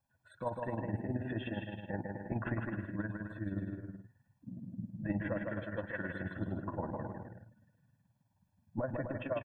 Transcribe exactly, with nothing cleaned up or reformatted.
sculpting is inefficient and increases risk to the intractable structures, including the cornea. My technique chop